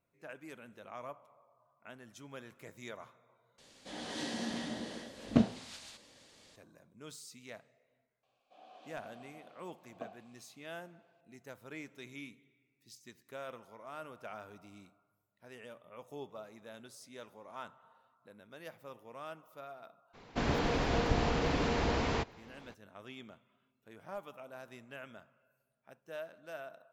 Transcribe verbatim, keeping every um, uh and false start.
تعبير عند العرب عن الجمل الكثيرة. نسي يعني عوقب بالنسيان لتفريطه في استذكار القرآن وتعاهده. هذه عقوبة إذا نسي القرآن، لأن من يحفظ القرآن في نعمة عظيمة، فيحافظ على هذه النعمة حتى لا